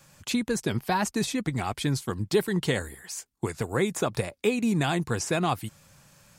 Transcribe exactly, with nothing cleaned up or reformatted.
Cheapest and fastest shipping options from different carriers, with rates up to eighty-nine percent off.